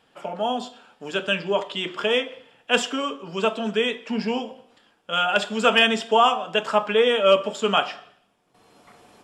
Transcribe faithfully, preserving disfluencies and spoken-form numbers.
Performance, vous êtes un joueur qui est prêt. Est-ce que vous attendez toujours, euh, est-ce que vous avez un espoir d'être appelé euh, pour ce match?